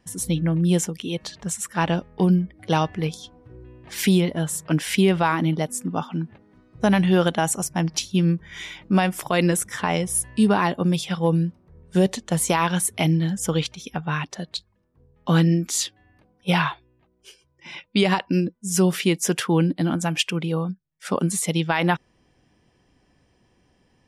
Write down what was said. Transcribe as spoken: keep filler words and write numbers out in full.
dass es nicht nur mir so geht, dass es gerade unglaublich viel ist und viel war in den letzten Wochen, sondern höre das aus meinem Team, in meinem Freundeskreis, überall um mich herum wird das Jahresende so richtig erwartet. Und ja, wir hatten so viel zu tun in unserem Studio. Für uns ist ja die Weihnachten